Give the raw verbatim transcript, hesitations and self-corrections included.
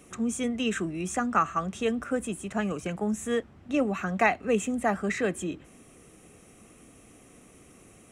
中心隶属于香港航天科技集团有限公司，业务涵盖卫星载荷设计、